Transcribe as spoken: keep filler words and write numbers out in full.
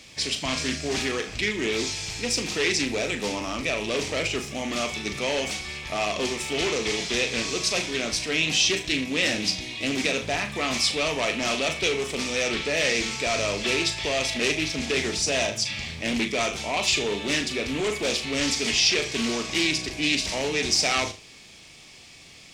Response report here at Guru. We got some crazy weather going on. We got a low pressure forming up in the Gulf uh, over Florida a little bit, and it looks like we're going to have strange shifting winds. And we got a background swell right now left over from the other day. We've got a waist plus, maybe some bigger sets, and we've got offshore winds. We got northwest winds going to shift to northeast to east all the way to south.